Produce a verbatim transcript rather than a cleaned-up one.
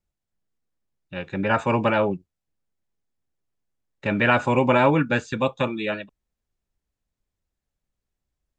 آه، كان بيلعب في اوروبا الاول. كان بيلعب في اوروبا الاول بس بطل يعني.